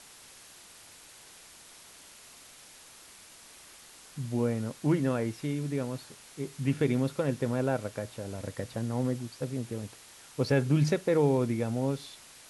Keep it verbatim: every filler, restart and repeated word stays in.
Bueno, uy, no, ahí sí, digamos, eh, diferimos con el tema de la racacha. La racacha no me gusta definitivamente. O sea, es dulce, pero digamos.